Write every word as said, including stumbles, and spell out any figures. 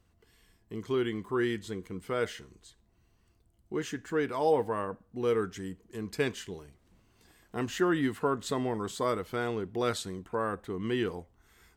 including creeds and confessions. We should treat all of our liturgy intentionally. I'm sure you've heard someone recite a family blessing prior to a meal